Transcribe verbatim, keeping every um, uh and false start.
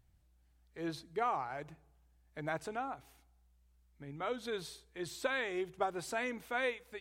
is God, and that's enough. I mean, Moses is saved by the same faith that